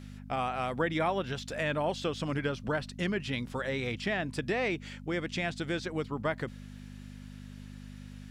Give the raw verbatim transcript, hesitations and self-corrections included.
uh, a radiologist and also someone who does breast imaging for A H N. Today, we have a chance to visit with Rebecca